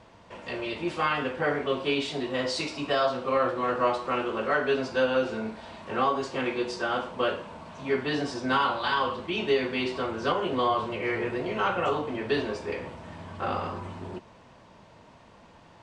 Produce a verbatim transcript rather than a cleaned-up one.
I mean, if you find the perfect location that has sixty thousand cars going across the front of it like our business does and, and all this kind of good stuff, but your business is not allowed to be there based on the zoning laws in your area, then you're not going to open your business there. Um,